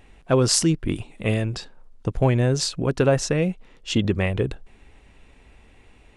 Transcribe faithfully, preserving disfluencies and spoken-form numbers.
I was sleepy, and the point is, what did I say? She demanded.